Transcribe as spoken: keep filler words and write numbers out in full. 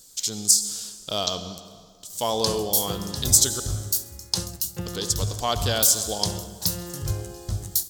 Um, follow on Instagram. Updates about the podcast as long